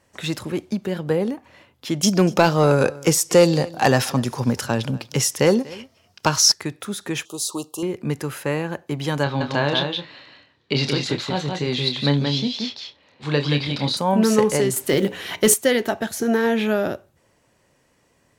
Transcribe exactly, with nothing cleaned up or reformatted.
que j'ai trouvée hyper belle, qui est dite donc par euh, Estelle à la fin du court-métrage. Donc Estelle, parce que tout ce que je peux souhaiter m'est offert et bien davantage. Et j'ai trouvé que cette phrase était juste magnifique. Vous l'aviez écrite ensemble? Non, non, c'est Estelle. Estelle est un personnage... Euh...